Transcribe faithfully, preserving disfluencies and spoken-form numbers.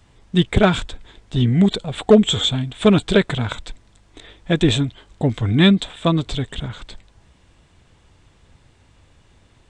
Die kracht die moet afkomstig zijn van de trekkracht. Het is een component van de trekkracht.